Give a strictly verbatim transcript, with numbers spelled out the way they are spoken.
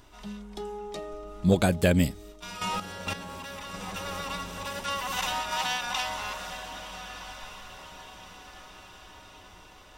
مقدمه.